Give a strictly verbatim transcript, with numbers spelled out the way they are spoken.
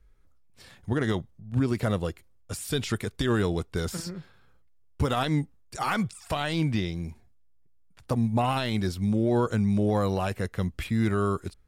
We're going to go really kind of like eccentric, ethereal with this. Mm-hmm. But I'm I'm finding that the mind is more and more like a computer. It's